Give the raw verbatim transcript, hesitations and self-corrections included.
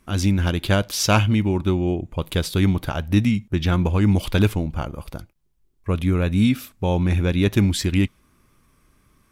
از این حرکت سهمی برده و پادکست‌های متعددی به جنبه‌های مختلف اون پرداختن. رادیو ردیف با محوریت موسیقی